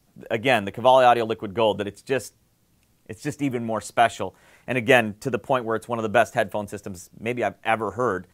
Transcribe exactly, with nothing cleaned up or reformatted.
again, the Cavalli Audio Liquid Gold, that it's just, it's just even more special. And again, to the point where it's one of the best headphone systems maybe I've ever heard.